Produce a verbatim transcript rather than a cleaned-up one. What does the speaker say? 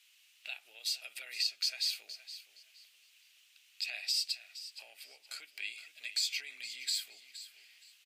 that was a very successful test of what could be an extremely useful